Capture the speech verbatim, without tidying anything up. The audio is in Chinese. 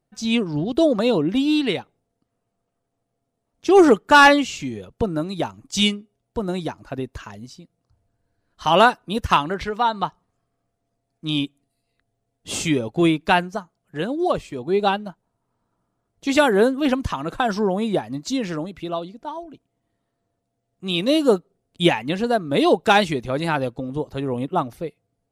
肌蠕动没有力量，就是肝血不能养筋，不能养它的弹性。好了，你躺着吃饭吧，你血归肝脏，人卧血归肝呢，就像人为什么躺着看书容易眼睛近视容易疲劳一个道理。你那个眼睛是在没有肝血条件下的工作，它就容易浪费。